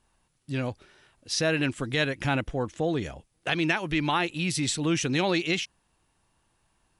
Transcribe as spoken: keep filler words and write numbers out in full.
you know, set it and forget it kind of portfolio. I mean, that would be my easy solution. The only issue